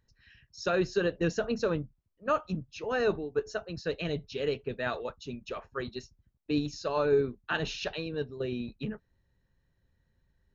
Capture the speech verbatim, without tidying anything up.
so sort of, there's something so, in, not enjoyable, but something so energetic about watching Joffrey just be so unashamedly, you know,